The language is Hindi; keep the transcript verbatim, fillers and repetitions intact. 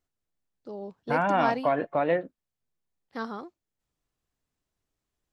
तो लाइक हाँ हाँ, तुम्हारी। कॉलेज। हाँ हाँ।